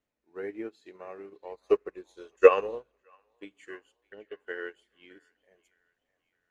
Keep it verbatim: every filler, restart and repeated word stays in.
Radio Cymru also produces drama, features, current affairs, youth and sports.